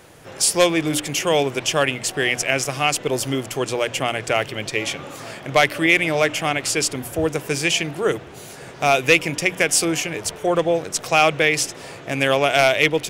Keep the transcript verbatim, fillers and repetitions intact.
slowly lose control of the charting experience as the hospitals move towards electronic documentation. And by creating an electronic system for the physician group, uh, they can take that solution, it's portable, it's cloud-based, and they're uh, able to